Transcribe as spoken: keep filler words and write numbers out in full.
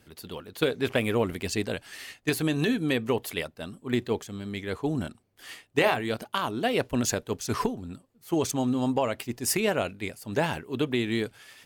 så dåligt. Så det spelar ingen roll vilken sida det är. Det som är nu med brottsligheten och lite också med migrationen, det är ju att alla är på något sätt opposition. Så som om man bara kritiserar det som det är. Och då blir det ju